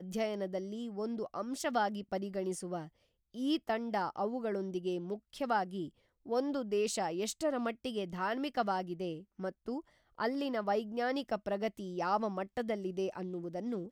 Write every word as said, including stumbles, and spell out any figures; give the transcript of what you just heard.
ಅಧ್ಯಯನದಲ್ಲಿ ಒಂದು ಅಂಶವಾಗಿ ಪರಿಗಣಿಸುವ ಈ ತಂಡ ಅವುಗಳೊಂದಿಗೆ ಮುಖ್ಯವಾಗಿ ಒಂದು ದೇಶ ಎಷ್ಟರ ಮಟ್ಟಿಗೆ ಧಾರ್ಮಿಕವಾಗಿದೆ ಮತ್ತು ಅಲ್ಲಿನ ವೈಜ್ಞಾನಿಕ ಪ್ರಗತಿ ಯಾವ ಮಟ್ಟದಲ್ಲಿದೆ ಅನ್ನುವುದನ್ನು